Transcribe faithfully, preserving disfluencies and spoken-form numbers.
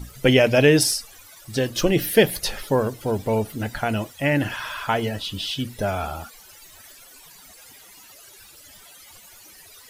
but yeah, that is the twenty-fifth for, for both Nakano and Hayashishita.